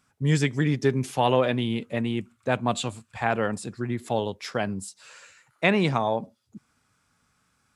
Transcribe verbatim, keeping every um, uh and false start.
music really didn't follow any any that much of patterns. It really followed trends. Anyhow,